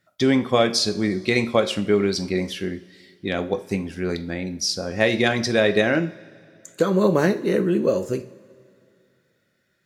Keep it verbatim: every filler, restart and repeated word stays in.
doing quotes, we're getting quotes from builders and getting through, you know, what things really mean. So how are you going today, Darren? Going well, mate. Yeah, really well. Thank